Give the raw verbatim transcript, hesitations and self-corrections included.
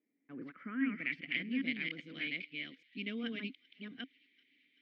I was crying, but at the end of it, I was like, you know what? Like,